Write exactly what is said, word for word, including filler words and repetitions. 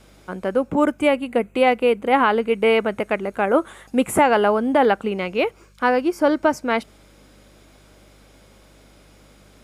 ಅಂಥದ್ದು ಪೂರ್ತಿಯಾಗಿ ಗಟ್ಟಿಯಾಗಿ ಇದ್ದರೆ ಆಲೂಗೆಡ್ಡೆ ಮತ್ತು ಕಡಲೆಕಾಳು ಮಿಕ್ಸ್ ಆಗಲ್ಲ, ಒಂದಲ್ಲ ಕ್ಲೀನಾಗಿ. ಹಾಗಾಗಿ ಸ್ವಲ್ಪ ಸ್ಮ್ಯಾಶ್